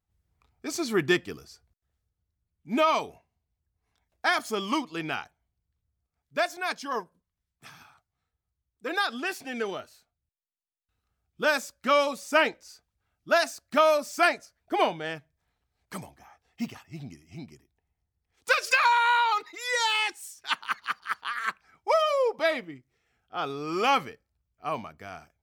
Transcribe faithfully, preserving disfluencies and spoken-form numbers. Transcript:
This is ridiculous. No, absolutely not. That's not your... They're not listening to us. Let's go, Saints. Let's go, Saints. Come on, man. Come on, guys. He got it. He can get it. He can get it. Touchdown! Yes! Woo, baby. I love it. Oh, my God.